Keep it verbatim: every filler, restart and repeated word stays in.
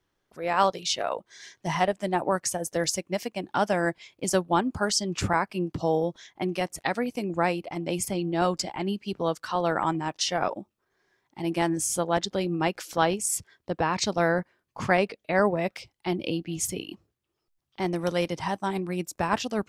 reality show. The head of the network says their significant other is a one-person tracking poll and gets everything right, and they say no to any people of color on that show. And again, this is allegedly Mike Fleiss, The Bachelor, Craig Erwick, and A B C. And the related headline reads, Bachelor